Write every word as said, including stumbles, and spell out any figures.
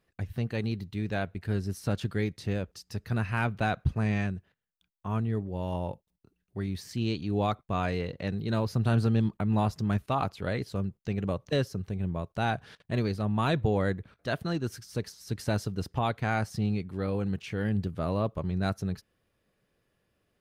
I think I need to do that because it's such a great tip t- to kind of have that plan on your wall where you see it, you walk by it, and you know sometimes I'm in, I'm lost in my thoughts, right? So I'm thinking about this, I'm thinking about that. Anyways, on my board, definitely the su- success of this podcast, seeing it grow and mature and develop. I mean, that's an ex-